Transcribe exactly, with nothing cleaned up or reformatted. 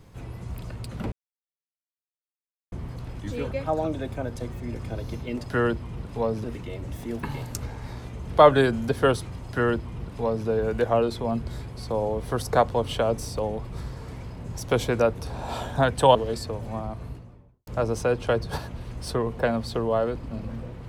Do you feel? How long did it kind of take for you to kind of get into period was the game and feel the game? Probably the first period was the the hardest one. So first couple of shots, so especially that uh, tore away. So uh, as I said, try to so kind of survive it. And